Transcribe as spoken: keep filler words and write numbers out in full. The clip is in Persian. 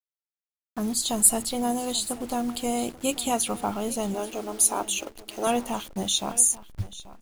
هنوز چند سطری ننوشته بودم که یکی از رفقای زندان جلوم سبز شد. کنار تخت نشست.